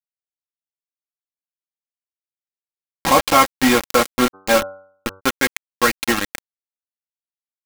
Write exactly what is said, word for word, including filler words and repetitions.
Most I C assessments have specific criteria.